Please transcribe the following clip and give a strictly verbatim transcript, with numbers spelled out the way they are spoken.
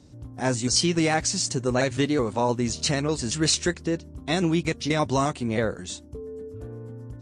As you see, the access to the live video of all these channels is restricted, and we get geo-blocking errors.